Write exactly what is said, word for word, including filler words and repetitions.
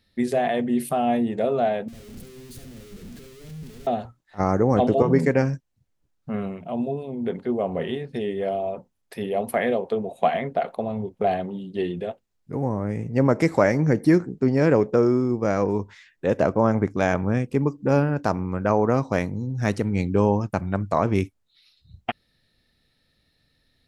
Visa Amplify gì đó là à, À đúng rồi, ông tôi có biết muốn cái đó. ừ, ông muốn định cư vào Mỹ thì ờ, thì ông phải đầu tư một khoản tạo công ăn việc làm gì gì đó. Đúng rồi, nhưng mà cái khoản hồi trước tôi nhớ đầu tư vào để tạo công ăn việc làm ấy, cái mức đó nó tầm đâu đó khoảng hai trăm ngàn đô, tầm năm tỏi Việt.